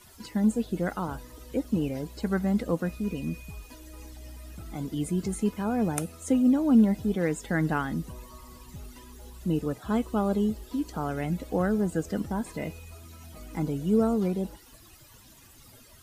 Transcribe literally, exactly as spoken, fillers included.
turns the heater off, if needed, to prevent overheating. An easy-to-see power light so you know when your heater is turned on. Made with high-quality, heat-tolerant, or resistant plastic, and a U L rated